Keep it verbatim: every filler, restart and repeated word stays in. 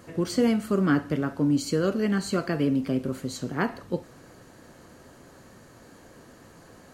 El curs serà informat per la Comissió d'Ordenació Acadèmica i Professorat o